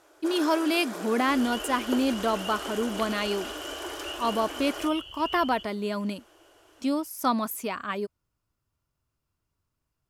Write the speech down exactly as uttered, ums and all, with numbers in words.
तिमीहरूले घोडा नचाहिने डब्बाहरू बनायौ। अब पेट्रोल कताबाट ल्याउने? त्यो समस्या आयो।